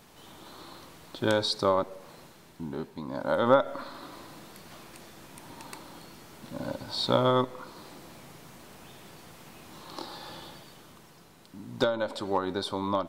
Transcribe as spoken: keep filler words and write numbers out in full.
Just start looping that over. Uh, so don't have to worry, this will not